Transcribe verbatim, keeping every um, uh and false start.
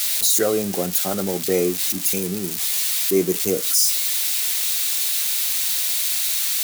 Australian Guantanamo Bay detainee David Hicks.